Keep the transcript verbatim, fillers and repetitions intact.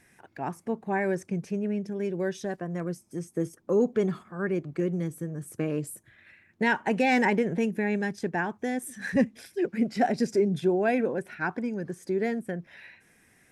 A gospel choir was continuing to lead worship, and there was just this open-hearted goodness in the space. Now, again, I didn't think very much about this. I just enjoyed what was happening with the students. And